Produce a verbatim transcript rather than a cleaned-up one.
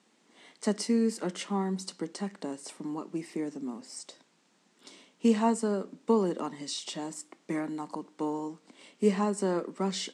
Tattoos are charms to protect us from what we fear the most. He has a bullet on his chest, bare-knuckled bull. He has a rush